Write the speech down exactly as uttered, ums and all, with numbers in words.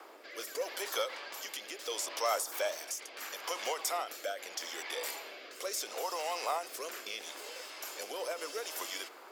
With Bro Pickup, you can get those supplies fast and put more time back into your day. Place an order online from anywhere, and we'll have it ready for you to